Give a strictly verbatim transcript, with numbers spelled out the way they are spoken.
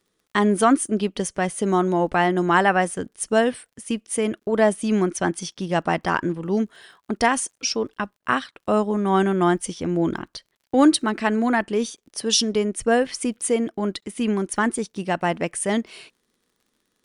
Ansonsten gibt es bei Simon Mobile normalerweise zwölf, siebzehn oder siebenundzwanzig Gigabyte Datenvolumen und das schon ab acht Euro neunundneunzig im Monat. Und man kann monatlich zwischen den zwölf, siebzehn und siebenundzwanzig Gigabyte wechseln.